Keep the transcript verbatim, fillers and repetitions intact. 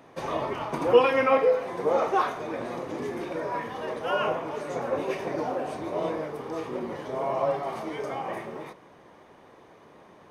Pulling nogi?